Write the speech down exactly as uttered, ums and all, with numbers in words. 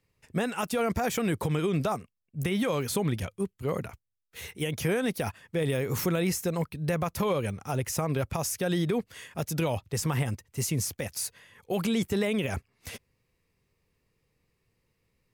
Men att Göran Persson nu kommer undan, det gör somliga upprörda. I en krönika väljer journalisten och debattören Alexandra Pascalido att dra det som har hänt till sin spets. Och lite längre.